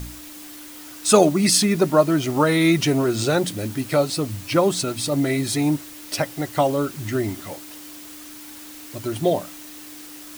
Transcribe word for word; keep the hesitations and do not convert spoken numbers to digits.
So we see the brothers' rage and resentment because of Joseph's amazing Technicolor Dreamcoat. But there's more.